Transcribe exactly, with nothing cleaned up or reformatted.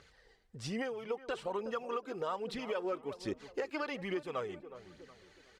জিমে ওই লোকটা সরঞ্জামগুলোকে না মুছেই ব্যবহার করছে, একেবারেই বিবেচনাহীন।